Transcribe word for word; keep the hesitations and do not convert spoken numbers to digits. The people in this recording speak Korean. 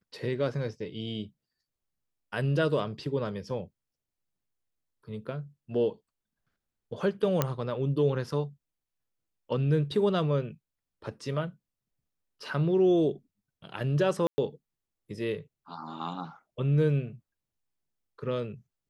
제가 생각했을 때 이 앉아도 안 피곤하면서 그러니까 뭐, 뭐 활동을 하거나 운동을 해서 얻는 피곤함은 받지만 잠으로 앉아서 이제 아, 얻는 그런